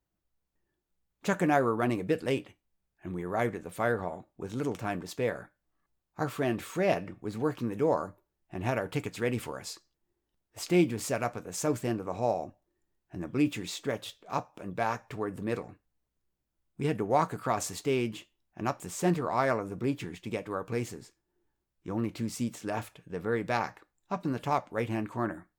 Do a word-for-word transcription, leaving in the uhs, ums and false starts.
Chuck and I were running a bit late, and we arrived at the fire hall with little time to spare. Our friend Fred was working the door and had our tickets ready for us. The stage was set up at the south end of the hall, and the bleachers stretched up and back toward the middle. We had to walk across the stage and up the center aisle of the bleachers to get to our places, the only two seats left at the very back, up in the top right-hand corner.